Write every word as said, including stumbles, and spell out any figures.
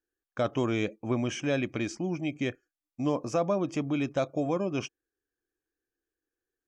которые вымышляли прислужники, но забавы те были такого рода,